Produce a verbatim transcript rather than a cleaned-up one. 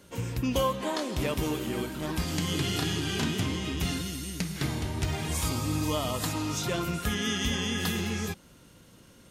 无解也无药通医，思啊思相依。